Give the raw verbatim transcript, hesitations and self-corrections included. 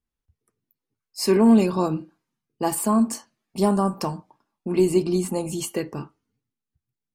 Selon les Roms, la Sainte vient d'un temps où les églises n'existaient pas.